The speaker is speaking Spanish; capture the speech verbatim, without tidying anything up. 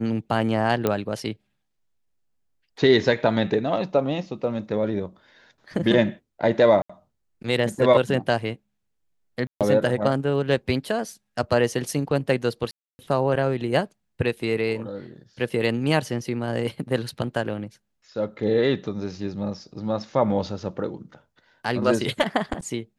un pañal o algo así. Sí, exactamente. No, es- también es totalmente válido. Bien, ahí te va. Mira Ahí te este va uno. porcentaje. El A ver, porcentaje ajá. cuando le pinchas aparece el cincuenta y dos por ciento de favorabilidad. Prefieren, Órale. prefieren miarse encima de, de los pantalones. Ok, entonces sí es más, es más famosa esa pregunta. Algo así. Entonces, Sí.